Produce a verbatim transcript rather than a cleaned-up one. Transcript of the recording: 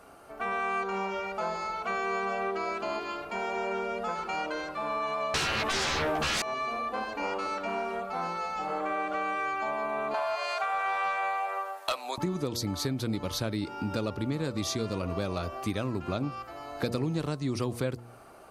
Amb motiu del cinc-cents aniversari de la primera edició de la novel·la Tirant lo blanc, Catalunya Ràdio us ha ofert